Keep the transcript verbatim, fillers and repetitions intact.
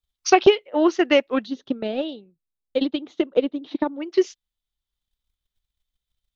Só que o CD o Discman, ele tem que ser ele tem que ficar muito es